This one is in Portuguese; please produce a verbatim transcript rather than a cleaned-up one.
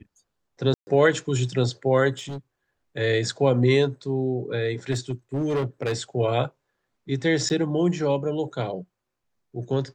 transporte, custo de transporte, é, escoamento, é, infraestrutura para escoar, e terceiro, mão de obra local. O quanto